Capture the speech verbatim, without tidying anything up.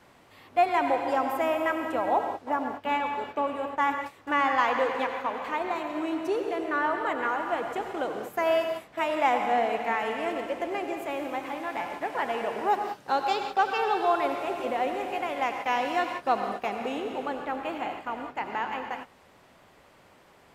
Đây là một dòng xe năm chỗ gầm cao của Toyota mà lại được nhập khẩu Thái Lan nguyên chiếc, nên nếu mà nói về chất lượng xe hay là về cái những cái tính năng trên xe thì mới thấy nó đã rất là đầy đủ rồi. Ở cái có cái logo này các chị để ý nha, cái này là cái cụm cảm biến của mình trong cái hệ thống cảnh báo an toàn.